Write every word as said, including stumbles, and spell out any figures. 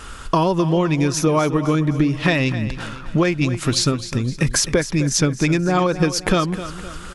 All the morning as though I were going to be hanged, waiting for something, expecting something, and now it has come.